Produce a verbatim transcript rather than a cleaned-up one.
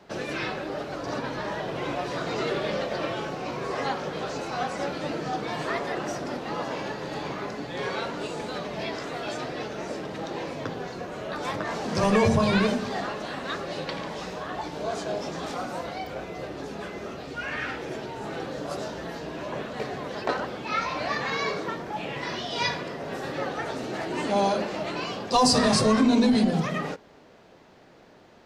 درانو خويندې تاسو دا سوالونه نه وینئ